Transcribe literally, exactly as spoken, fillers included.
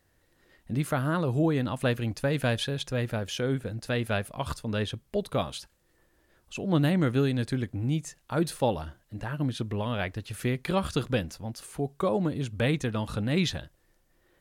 En die verhalen hoor je in aflevering tweehonderdvijfenzestig, tweehonderdzevenenvijftig en tweehonderdachtenvijftig van deze podcast. Als ondernemer wil je natuurlijk niet uitvallen. En daarom is het belangrijk dat je veerkrachtig bent, want voorkomen is beter dan genezen.